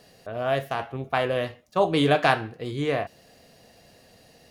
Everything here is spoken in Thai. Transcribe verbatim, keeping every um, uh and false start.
เอ้ยสัตว์มึงไปเลยโชคดีแล้วกันไอ้เหี้ย